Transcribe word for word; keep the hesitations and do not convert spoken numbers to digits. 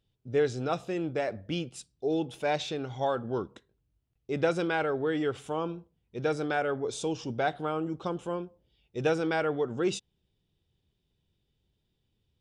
There's nothing that beats old-fashioned hard work. It doesn't matter where you're from. It doesn't matter what social background you come from. It doesn't matter what race